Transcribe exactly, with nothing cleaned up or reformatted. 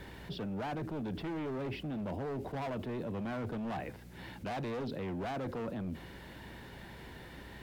and radical deterioration in the whole quality of American life. That is a radical em-